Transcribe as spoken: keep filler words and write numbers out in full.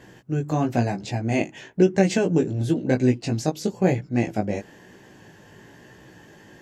Nuôi con và làm cha mẹ được tài trợ bởi ứng dụng đặt lịch chăm sóc sức khỏe mẹ và bé.